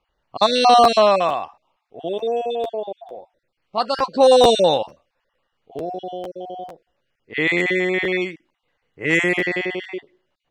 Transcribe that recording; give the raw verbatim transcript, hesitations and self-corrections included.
아, 오, 받아놓고, 오, 에이, 에이,